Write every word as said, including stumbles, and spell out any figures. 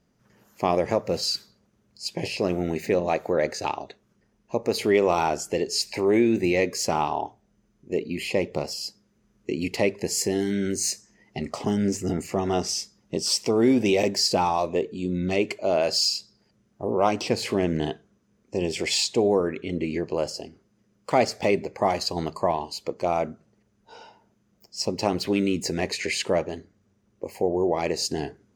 Father, help us, especially when we feel like we're exiled. Help us realize that it's through the exile that you shape us, that you take the sins and cleanse them from us. It's through the exile that you make us a righteous remnant that is restored into your blessing. Christ paid the price on the cross, but God, sometimes we need some extra scrubbing before we're white as snow.